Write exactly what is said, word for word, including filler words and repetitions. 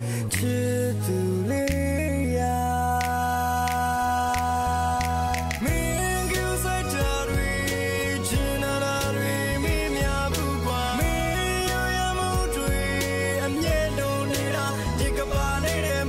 ချစ်သူလေးရာမင်းကစိုက်တာတွေချင်တာတွေမင်းများဘူးကွာမင်းရရမှုတွေအမြဲတမ်းနေတာဒီကပါလေး